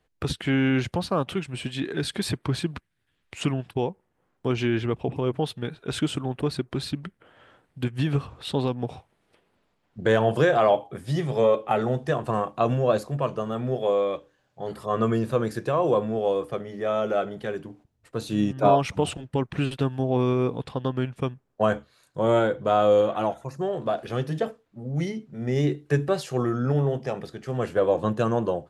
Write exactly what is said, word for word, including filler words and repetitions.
Parce que je pensais à un truc, je me suis dit, est-ce que c'est possible, selon toi, moi j'ai j'ai ma propre réponse, mais est-ce que selon toi c'est possible de vivre sans amour? Ben en vrai, alors vivre euh, à long terme, enfin amour, est-ce qu'on parle d'un amour euh, entre un homme et une femme, et cetera, ou amour euh, familial, amical et tout? Je sais pas si t'as. Non, je pense qu'on parle plus d'amour euh, entre un homme et une femme. Ouais, ouais, ouais, bah euh, alors franchement, bah, j'ai envie de te dire oui, mais peut-être pas sur le long long terme, parce que tu vois, moi je vais avoir vingt et un ans